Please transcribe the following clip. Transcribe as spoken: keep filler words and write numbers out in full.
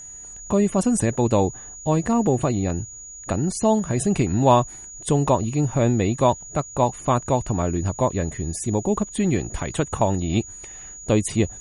據法新社報道，外交部發言人耿桑喺星期五話，中國已經向美國、德國、法國同埋聯合國人權事務高級專員提出抗議。對此，